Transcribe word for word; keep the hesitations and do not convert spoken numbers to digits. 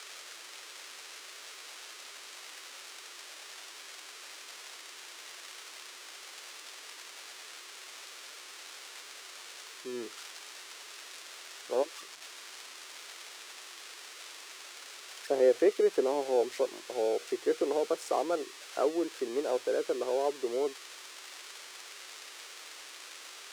امم اه فهي فكرة ان هو هو مش هو فكرته ان هو بس عمل اول فيلمين او ثلاثة اللي هو عبده موت